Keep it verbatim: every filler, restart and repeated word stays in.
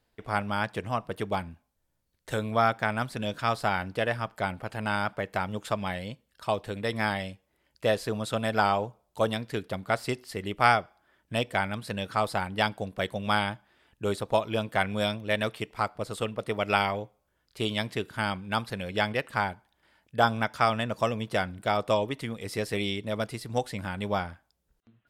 ที่ผ่านมาจนฮอดปัจจุบันถึงว่าการนำเสนอข่าวสารจะได้รับการพัฒนาไปตามยุคสมัยเข้าถึงได้ง่ายแต่สื่อมวลชนในลาวก็ยังถูกจำกัดสิทธิเสรีภาพในการนำเสนอข่าวสารอย่างกงไปกงมาโดยเฉพาะเรื่องการเมืองและแนวคิดพรรคประชาชนปฏิวัติลาวที่ยังถูกห้ามนำเสนออย่างเด็ดขาดดังนักข่าวในนครหลวงวิจันทร์กล่าวต่อวิทยุเอเชียเสรีในวันที่สิบหกสิงหาคมนี้ว่า